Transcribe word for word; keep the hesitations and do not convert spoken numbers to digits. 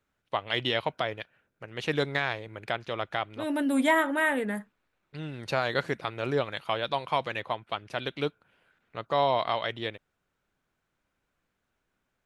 ฝังไอเดียเข้าไปเนี่ยมันไม่ใช่เรื่องง่ายเหมือนการโจรกรรมเนาะเออมันดูยากมากเลยนะอืมใช่ก็คือตามเนื้อเรื่องเนี่ยเขาจะต้องเข้าไปในความฝันชั้นลึกๆแล้วก็เอาไอเดียเนี่ย